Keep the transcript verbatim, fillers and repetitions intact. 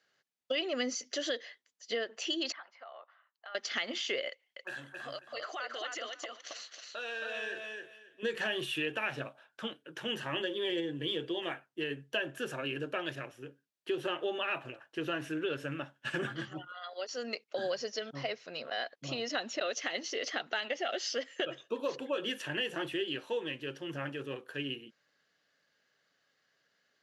所以你们是就是就踢一场球，呃，铲雪会花多久？呃，那看雪大小，通通常的，因为人也多嘛，也但至少也得半个小时，就算 warm up 了，就算是热身嘛。啊，我是你，我是真佩服你们，踢一场球铲雪铲半个小时。不过不过你铲那场雪以后面就通常就说可以。